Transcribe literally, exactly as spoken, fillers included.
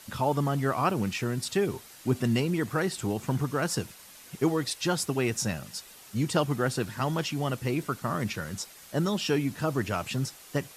Call them on your auto insurance too with the Name Your Price tool from Progressive. It works just the way it sounds. You tell Progressive how much you want to pay for car insurance, and they'll show you coverage options that